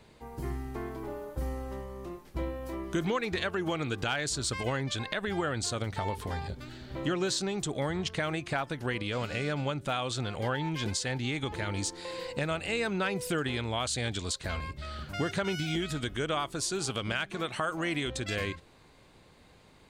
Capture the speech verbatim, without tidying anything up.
Good morning to everyone in the Diocese of Orange and everywhere in Southern California. You're listening to Orange County Catholic Radio on A M one thousand in Orange and San Diego counties and on A M nine thirty in Los Angeles County. We're coming to you through the good offices of Immaculate Heart Radio today